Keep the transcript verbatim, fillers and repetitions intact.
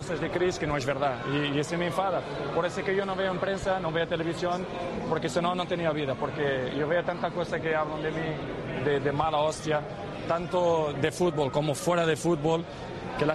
de Cris que no es verdad y, y eso me enfada. Por eso que yo no veo prensa, no veo televisión, porque si no, no tenía vida. Porque yo veo tanta cosa que hablan de mí, de, de mala hostia, tanto de fútbol como fuera de fútbol,